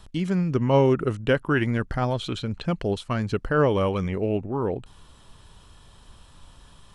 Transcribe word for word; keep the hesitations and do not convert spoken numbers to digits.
Even the mode of decorating their palaces and temples finds a parallel in the Old World.